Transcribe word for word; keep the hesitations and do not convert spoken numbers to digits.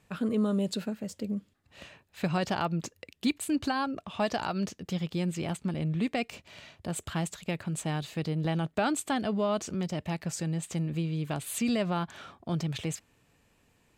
Sachen immer mehr zu verfestigen. Für heute Abend gibt's einen Plan. Heute Abend dirigieren Sie erstmal in Lübeck das Preisträgerkonzert für den Leonard Bernstein Award mit der Perkussionistin Vivi Vassileva und dem Schleswig